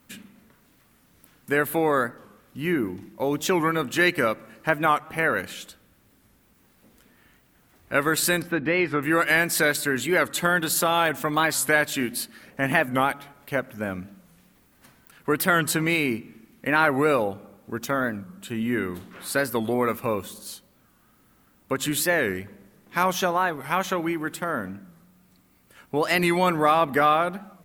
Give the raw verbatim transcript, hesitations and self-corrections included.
Therefore, you, O children of Jacob, have not perished. Ever since the days of your ancestors, you have turned aside from my statutes and have not kept them. Return to me, and I will return to you, says the Lord of hosts. But you say, How shall I, how shall we return? Will anyone rob God?